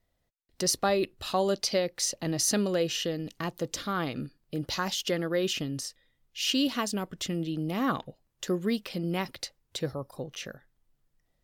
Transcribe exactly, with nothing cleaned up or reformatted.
Despite politics and assimilation at the time, in past generations, she has an opportunity now to reconnect to her culture.